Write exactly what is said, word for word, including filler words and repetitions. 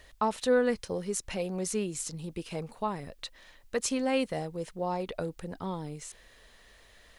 After a little his pain was eased and he became quiet, but he lay there with wide open eyes.